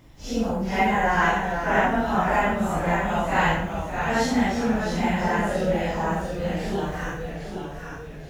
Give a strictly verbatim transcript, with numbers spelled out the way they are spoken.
ทีมของแทนทารารับมาพร้อมกันพร้อมกันพร้อมกันเพราะฉะนั้นทีมของแทนทาราจะดูแลความสุขและทุกข์ค่ะ